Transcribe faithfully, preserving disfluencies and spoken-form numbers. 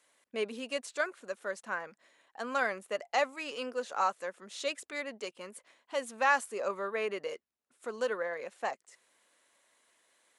Maybe he gets drunk for the first time and learns that every English author from Shakespeare to Dickens has vastly overrated it for literary effect.